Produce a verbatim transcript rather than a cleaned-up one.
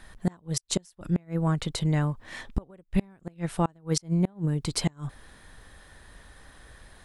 That was just what Mary wanted to know, but what apparently her father was in no mood to tell.